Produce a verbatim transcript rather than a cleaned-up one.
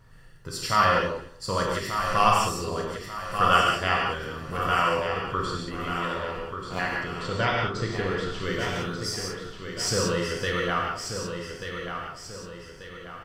this child. So like it's possible for that to happen without the person being active. So that particular situation is silly that they would out silly that they would out silly that they would out.